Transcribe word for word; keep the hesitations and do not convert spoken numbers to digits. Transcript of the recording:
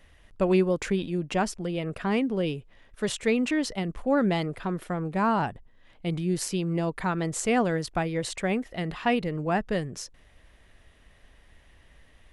But we will treat you justly and kindly, for strangers and poor men come from God, and you seem no common sailors by your strength and height and weapons.